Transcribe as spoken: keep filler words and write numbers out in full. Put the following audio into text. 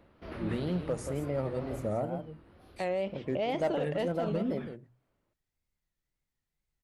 limpa, assim, bem organizada. É, essa, essa bem nele.